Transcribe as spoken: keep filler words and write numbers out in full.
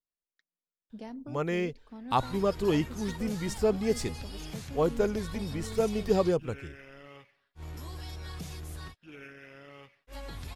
মানে আপনি মাত্র একুশ দিন বিশ্রাম নিয়েছেন, পঁয়তাল্লিশ দিন বিশ্রাম নিতে হবে আপনাকে।